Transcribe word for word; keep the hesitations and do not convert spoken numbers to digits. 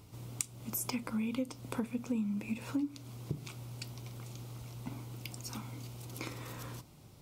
it's decorated perfectly and beautifully. So